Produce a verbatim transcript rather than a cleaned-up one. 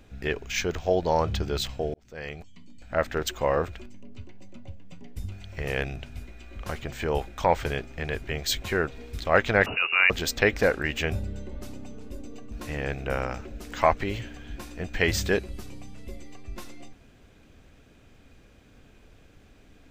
it should hold on to this whole thing after it's carved, and I can feel confident in it being secured. So I can actually just take that region and uh, copy and paste it.